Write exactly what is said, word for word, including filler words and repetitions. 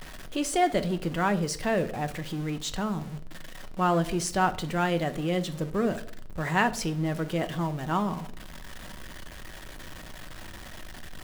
He said that he could dry his coat after he reached home, while if he stopped to dry it at the edge of the brook, perhaps he'd never get home at all.